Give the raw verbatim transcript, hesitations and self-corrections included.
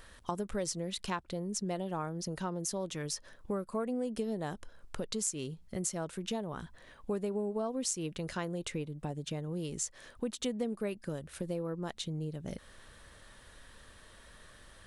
All the prisoners, captains, men-at-arms, and common soldiers were accordingly given up, put to sea, and sailed for Genoa, where they were well received and kindly treated by the Genoese, which did them great good, for they were much in need of it.